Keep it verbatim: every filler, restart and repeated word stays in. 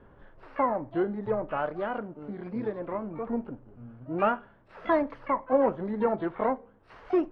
cent deux millions d'ariary ny tirelirany androany ny tompony na cinq cent onze millions de francs